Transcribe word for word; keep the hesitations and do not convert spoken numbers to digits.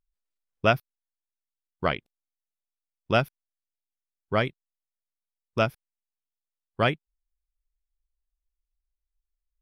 left, right, left, right, left, right.